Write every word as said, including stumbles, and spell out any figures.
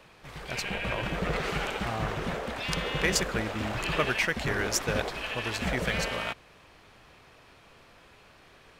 That's what we'll call it. Um, basically, the clever trick here is that, well, there's a few things going on.